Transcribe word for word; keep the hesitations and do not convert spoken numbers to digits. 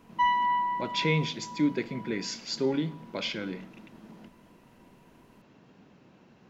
But change is still taking place, slowly but surely.